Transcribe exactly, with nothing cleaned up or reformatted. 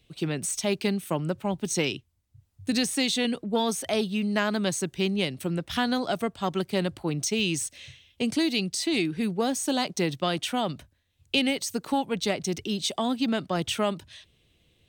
documents taken from the property. The decision was a unanimous opinion from the panel of Republican appointees, including two who were selected by Trump. In it, the court rejected each argument by Trump